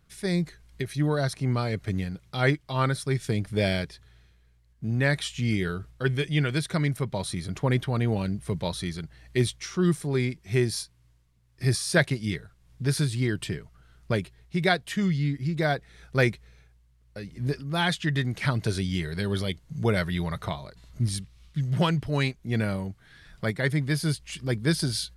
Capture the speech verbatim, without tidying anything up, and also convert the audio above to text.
think, if you were asking my opinion, I honestly think that next year, or the, you know, this coming football season, twenty twenty-one football season, is truthfully his his second year. This is year two. Like he got two year, he got like uh, the, last year didn't count as a year. There was like whatever you want to call it. He's one point, you know, like I think this is like this is